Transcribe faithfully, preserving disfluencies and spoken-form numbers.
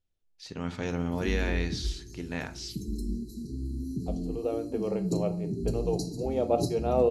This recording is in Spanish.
Si no me falla la memoria, es Gilneas. Absolutamente correcto, Martín. Te noto muy apasionado